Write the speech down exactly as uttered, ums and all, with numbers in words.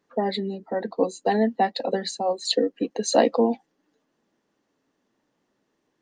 progeny particles then infect other cells to repeat the cycle.